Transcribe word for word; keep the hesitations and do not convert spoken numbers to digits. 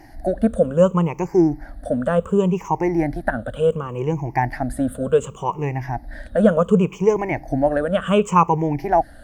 กุ๊กที่ผมเลือกมาเนี่ยก็คือผมได้เพื่อนที่เขาไปเรียนที่ต่างประเทศมาในเรื่องของการทำซีฟู้ดโดยเฉพาะเลยนะครับแล้วอย่างวัตถุดิบที่เลือกมาเนี่ยผมบอกเลยว่าเนี่ยให้ชาวประมงที่เรา